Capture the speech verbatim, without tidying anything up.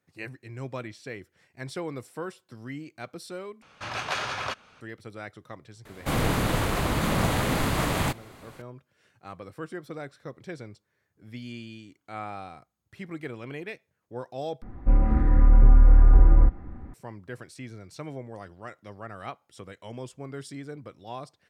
Every, and nobody's safe. And so in the first three episodes, three episodes of actual competition because they are filmed, uh, but the first three episodes of actual competitions, the uh, people who get eliminated were all from different seasons, and some of them were like run, the runner-up, so they almost won their season but lost.